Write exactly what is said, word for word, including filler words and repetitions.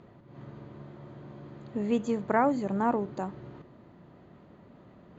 введи в браузер наруто